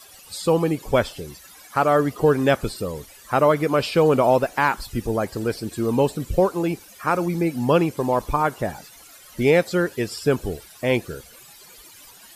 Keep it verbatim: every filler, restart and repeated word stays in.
So many questions. How do I record an episode? How do I get my show into all the apps people like to listen to? And most importantly, how do we make money from our podcast? The answer is simple. Anchor.